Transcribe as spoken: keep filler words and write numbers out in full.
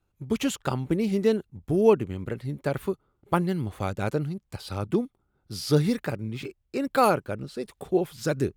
بہٕ چھس company ہٕنٛدین board ممبرن ہٕنٛد طرفہٕ پننین مفاداتن ہٕندۍ تصادم ظٲہر کرنہٕ نش انکار کرنہٕ سۭتۍ خوفزدہ۔